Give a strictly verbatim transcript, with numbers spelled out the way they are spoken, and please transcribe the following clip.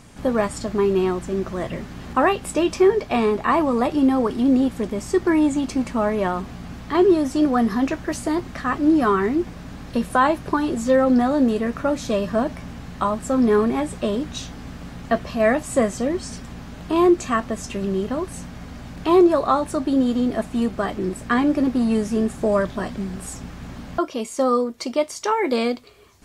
the rest of my nails in glitter. Alright, stay tuned and I will let you know what you need for this super easy tutorial. I'm using one hundred percent cotton yarn, a five point zero millimeter crochet hook, also known as H, a pair of scissors, and tapestry needles. And you'll also be needing a few buttons. I'm going to be using four buttons. Okay, so to get started,